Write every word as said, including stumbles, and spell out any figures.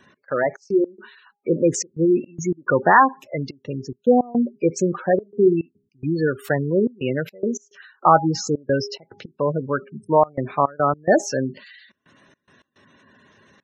corrects you. It makes it really easy to go back and do things again. It's incredibly user-friendly, the interface. Obviously, those tech people have worked long and hard on this, and